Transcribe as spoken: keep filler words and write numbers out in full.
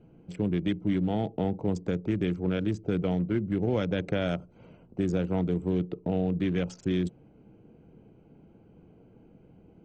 Des dépouillements ont constaté des journalistes dans deux bureaux à Dakar. Des agents de vote ont déversé